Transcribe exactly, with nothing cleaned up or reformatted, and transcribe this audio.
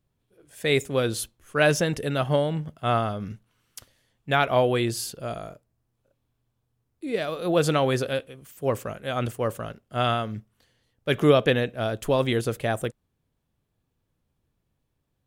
faith was present in the home. Um, not always, uh, yeah, it wasn't always a forefront on the forefront. Um, but grew up in it. Uh, Twelve years of Catholic.